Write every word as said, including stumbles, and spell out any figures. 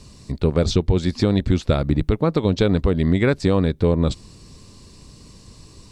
verso posizioni più stabili. Per quanto concerne poi l'immigrazione, torna